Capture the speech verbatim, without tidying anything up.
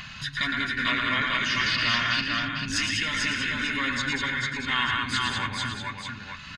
kann die drei baltischen Staaten sicher ihre jeweils korrekten Namen zuordnen.